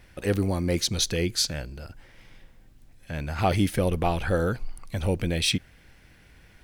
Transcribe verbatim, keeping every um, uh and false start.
Everyone makes mistakes, and uh, and how he felt about her, and hoping that she